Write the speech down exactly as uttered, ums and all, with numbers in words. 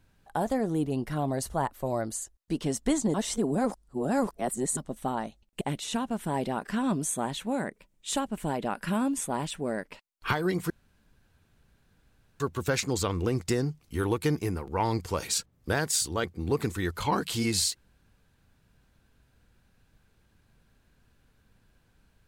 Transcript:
other leading commerce platforms. Because business work work at Shopify. At shopify.com slash work. Shopify.com slash work. Hiring for for professionals on LinkedIn, you're looking in the wrong place. That's like looking for your car keys